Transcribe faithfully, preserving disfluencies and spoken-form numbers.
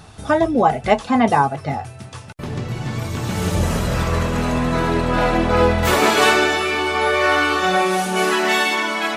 පළමුවරට කැනඩාවට.